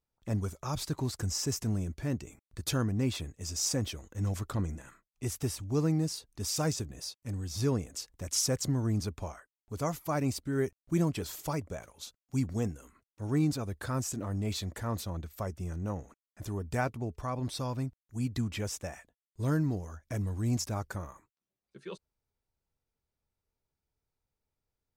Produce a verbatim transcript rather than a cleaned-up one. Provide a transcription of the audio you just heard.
And with obstacles consistently impending, determination is essential in overcoming them. It's this willingness, decisiveness, and resilience that sets Marines apart. With our fighting spirit, we don't just fight battles, we win them. Marines are the constant our nation counts on to fight the unknown. And through adaptable problem solving, we do just that. Learn more at marines dot com. It feels